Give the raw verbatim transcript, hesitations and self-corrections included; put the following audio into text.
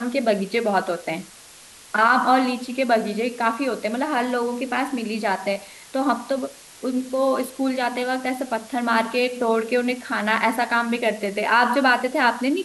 आम के बगीचे बहुत होते हैं। आम और लीची के बगीचे काफी होते हैं, मतलब हर लोगों के पास मिल ही जाते हैं। तो हम तो उनको स्कूल जाते वक्त ऐसे पत्थर मार के तोड़ के उन्हें खाना, ऐसा काम भी करते थे। आप जब आते थे आपने नहीं